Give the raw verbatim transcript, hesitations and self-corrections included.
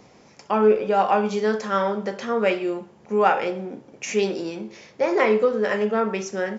ori~ your original town the town where you grew up and train in then like you go to the underground basement